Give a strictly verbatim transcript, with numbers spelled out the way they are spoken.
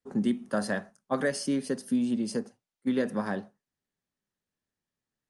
tipptase, agressiivsed füüsilised küljed vahel.